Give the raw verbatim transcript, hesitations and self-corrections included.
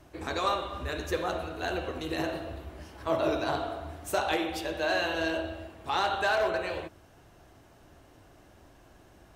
பகவான் நினைச்ச மாத்திரத்தினால பண்ணினார், அவ்வளவுதான். ச ஐட்சத பார்த்தார், உடனே